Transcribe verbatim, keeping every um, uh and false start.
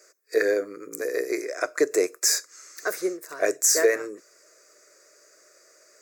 ähm, äh, abgedeckt. Auf jeden Fall. Als ja, wenn ja.